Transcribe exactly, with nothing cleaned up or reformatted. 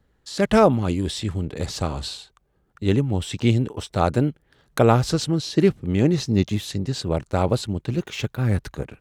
سٮ۪ٹھاہ مایوٗسی ہُند احساس ییلہِ موسیقی ہٕندۍ اُستادن کلاسس منز صرف میٲنِس نیچِوِ سٕندِس ورتاوس متعلق شکایت کٔر۔